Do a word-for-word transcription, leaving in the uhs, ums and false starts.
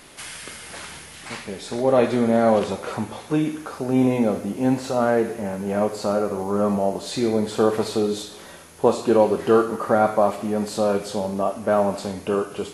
Okay, so what I do now is a complete cleaning of the inside and the outside of the rim, all the sealing surfaces, plus get all the dirt and crap off the inside so I'm not balancing dirt just